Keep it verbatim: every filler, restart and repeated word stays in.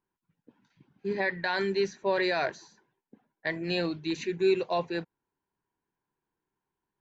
He had done this for years, and knew the schedule of every